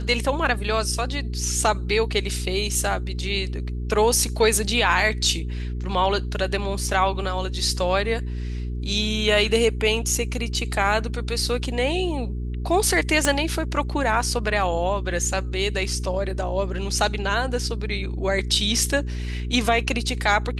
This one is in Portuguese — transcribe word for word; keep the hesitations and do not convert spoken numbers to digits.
dele tão maravilhosa, só de saber o que ele fez, sabe? De, de- trouxe coisa de arte para uma aula, para demonstrar algo na aula de história, e aí de repente ser criticado por pessoa que nem, com certeza nem foi procurar sobre a obra, saber da história da obra, não sabe nada sobre o artista e vai criticar porque